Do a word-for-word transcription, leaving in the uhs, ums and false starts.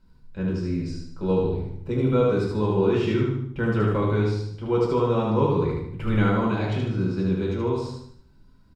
and disease globally. Thinking about this global issue turns our focus to what's going on locally, between our own actions as individuals